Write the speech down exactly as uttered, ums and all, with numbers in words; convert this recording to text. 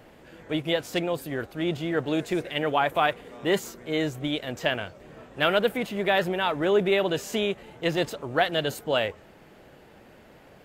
but you can get signals through your three G, your Bluetooth, and your Wi-Fi. This is the antenna. Now, another feature you guys may not really be able to see is its Retina display.